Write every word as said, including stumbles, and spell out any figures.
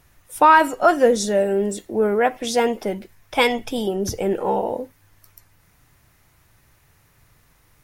Five other zones were represented, ten teams in all.